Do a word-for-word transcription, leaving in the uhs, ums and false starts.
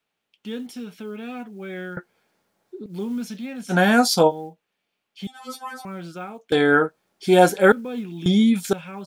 get into the third act where Loomis again is an asshole. He knows Mars is out there. He has everybody leave the house